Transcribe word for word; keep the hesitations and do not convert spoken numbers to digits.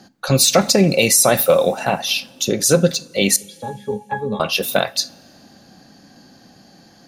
constructing a cipher or hash to exhibit a substantial avalanche effect.